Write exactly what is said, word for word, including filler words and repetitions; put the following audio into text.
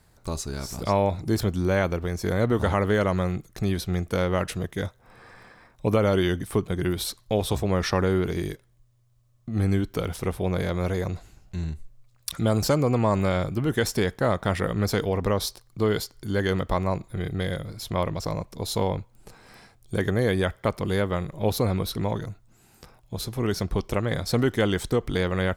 Alltså jävla. Ja, det är som ett läder på insidan. Jag brukar ja. halvera med en kniv som inte är värd så mycket. Och där är det ju fullt med grus. Och så får man ju skölja ur i minuter för att få den även ren. Mm. Men sen då när man, då brukar jag steka kanske med sig årbröst. Då lägger jag med pannan med smör och massa annat. Och så lägger ner hjärtat och levern och så den här muskelmagen. Och så får du liksom puttra med. Sen brukar jag lyfta upp levern och